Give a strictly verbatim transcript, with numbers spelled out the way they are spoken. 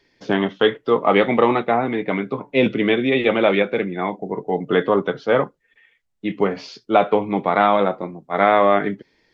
En efecto, había comprado una caja de medicamentos el primer día y ya me la había terminado por completo al tercero. Y pues la tos no paraba, la tos no paraba.